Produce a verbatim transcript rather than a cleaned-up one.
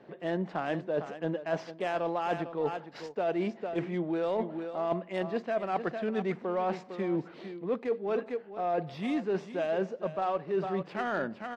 end times. That's an eschatological study, if you will, um, and just have an opportunity for us to look at what uh, Jesus says about his return.